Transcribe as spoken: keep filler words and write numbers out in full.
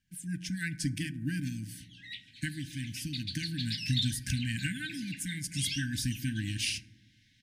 if we're trying to get rid of everything so the government can just come in, and I know it sounds conspiracy theory-ish,